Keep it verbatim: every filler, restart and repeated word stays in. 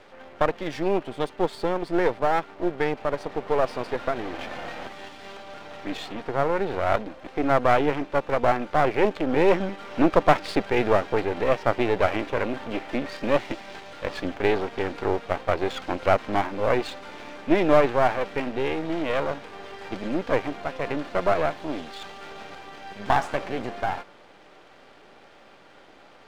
para que juntos nós possamos levar o bem para essa população sertaneja. Me sinto valorizado. Aqui na Bahia a gente está trabalhando para a gente mesmo. Nunca participei de uma coisa dessa, a vida da gente era muito difícil, né? Essa empresa que entrou para fazer esse contrato, mas nós, nem nós vai arrepender, nem ela. E muita gente está querendo trabalhar com isso. Basta acreditar.